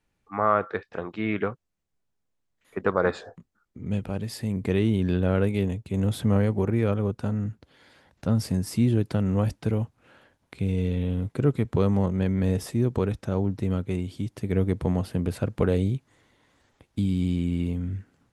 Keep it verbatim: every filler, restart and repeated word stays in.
mates, tranquilo. ¿Qué te parece? Me parece increíble, la verdad que, que no se me había ocurrido algo tan, tan sencillo y tan nuestro que creo que podemos, me, me decido por esta última que dijiste, creo que podemos empezar por ahí y,